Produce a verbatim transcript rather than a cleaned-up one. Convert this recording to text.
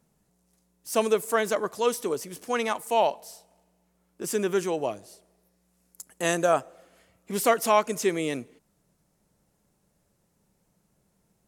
some of the friends that were close to us. He was pointing out faults. This individual was. And uh, he would start talking to me, and